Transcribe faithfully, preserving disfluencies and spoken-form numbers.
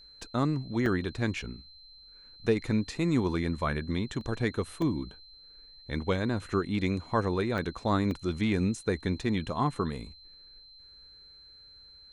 unwearied attention. They continually invited me to partake of food, and when, after eating heartily, I declined the viands they continued to offer me,